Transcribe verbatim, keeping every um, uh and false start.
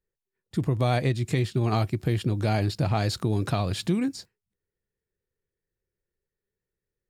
to provide educational and occupational guidance to high school and college students,